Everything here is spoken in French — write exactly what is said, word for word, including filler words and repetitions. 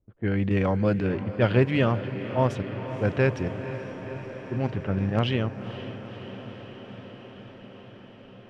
Sauf qu'il est en mode euh, hyper réduit, hein. Tu le prends, ça te prend toute la tête et c'est bon, t'es plein d'énergie, hein.